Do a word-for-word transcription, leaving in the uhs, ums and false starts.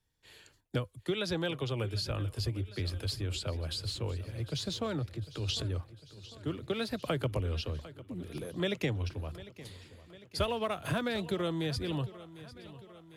No kyllä se melko saletissa on, että sekin biisi tässä jossain vaiheessa soi. Eikö se soinutkin tuossa jo? Kyllä, kyllä se aika paljon soi. Melkein voisi luvata. Salovara, Hämeenkyrön mies ilmoittaa.